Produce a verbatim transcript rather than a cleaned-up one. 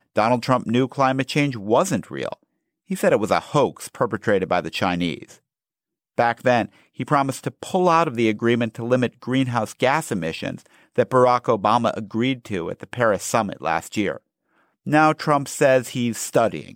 Donald Trump knew climate change wasn't real. He said it was a hoax perpetrated by the Chinese. Back then, he promised to pull out of the agreement to limit greenhouse gas emissions that Barack Obama agreed to at the Paris summit last year. Now Trump says he's studying